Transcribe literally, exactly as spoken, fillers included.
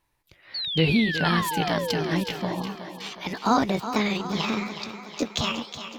The heat lasted until nightfall, and all the time he had to carry